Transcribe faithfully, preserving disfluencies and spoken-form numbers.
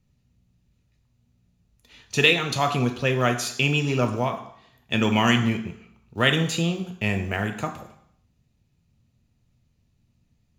Today I'm talking with playwrights Amy-Lee Lavoie and Omari Newton, writing team and married couple.